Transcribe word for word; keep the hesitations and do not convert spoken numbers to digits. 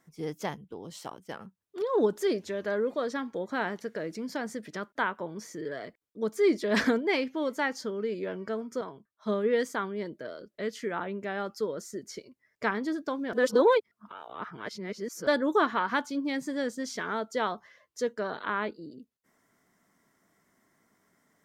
觉得占多少这样？因为我自己觉得如果像博客来这个已经算是比较大公司了，我自己觉得内部在处理员工这种合约上面的 H R 应该要做的事情感觉就是都没有好啊，好啊，现在是那如果好他今天是真的是想要叫这个阿姨